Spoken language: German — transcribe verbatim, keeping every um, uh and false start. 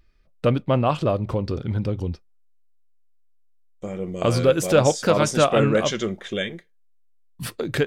damit man nachladen konnte im Hintergrund. Warte mal. Also da ist der Hauptcharakter an. War das nicht bei Ratchet und Clank?